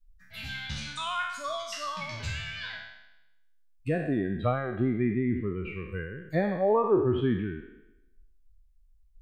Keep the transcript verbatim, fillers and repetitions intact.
Get the entire D V D for this repair and all other procedures.